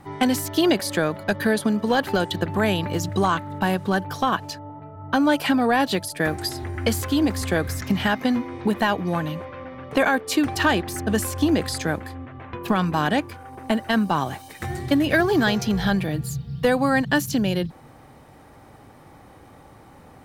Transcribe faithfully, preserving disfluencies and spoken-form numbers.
An ischemic stroke occurs when blood flow to the brain is blocked by a blood clot. Unlike hemorrhagic strokes, ischemic strokes can happen without warning. There are two types of ischemic stroke, thrombotic and embolic. In the early nineteen hundreds, there were an estimated